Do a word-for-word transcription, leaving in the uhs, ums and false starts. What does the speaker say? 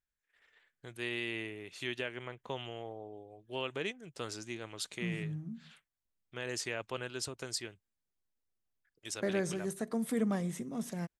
de Hugh Jackman como Wolverine, entonces digamos que Ujú. merecía ponerle su atención esa Pero eso ya película. está confirmadísimo, o sea.